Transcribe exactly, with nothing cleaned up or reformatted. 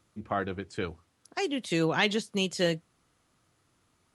part of it too. I do too. I just need to